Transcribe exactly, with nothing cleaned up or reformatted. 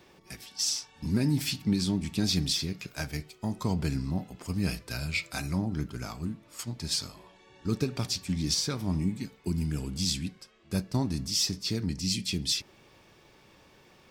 à vis. Une magnifique maison du quinzième siècle avec encorbellement au premier étage à l'angle de la rue Fontessor. L'hôtel particulier Servan-Hugues au numéro dix-huit datant des dix-septième et dix-huitième siècles.